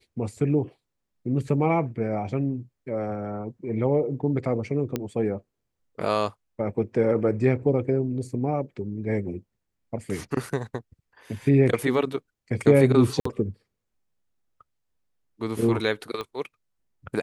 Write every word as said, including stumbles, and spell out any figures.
بص له من نص الملعب، آه، عشان آه اللي هو الجون بتاع برشلونه كان قصير. اه. فكنت بديها كرة كده من نص الملعب تقوم جايه جول حرفيا. كان فيها كان في برضو كان كان فيها في جود اوف جليتشات وور. كده. جود اوف وور، لعبت جود اوف وور.